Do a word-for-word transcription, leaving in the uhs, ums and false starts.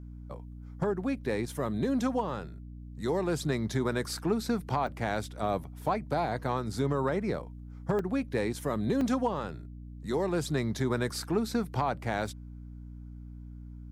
Heard weekdays from noon to one. You're listening to an exclusive podcast of Fight Back on Zoomer Radio. Heard weekdays from noon to one. You're listening to an exclusive podcast